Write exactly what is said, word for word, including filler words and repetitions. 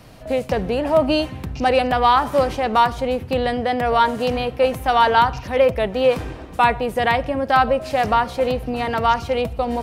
फिर तब्दील होगी। मरियम नवाज और शहबाज शरीफ की लंदन रवानगी ने कई सवालात खड़े कर दिए। पार्टी ज़राए के मुताबिक शहबाज शरीफ मियां नवाज शरीफ को